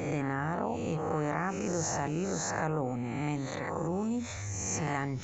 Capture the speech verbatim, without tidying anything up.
denaro e poi rapido salì lo scalone, mentre Cruni si lanciò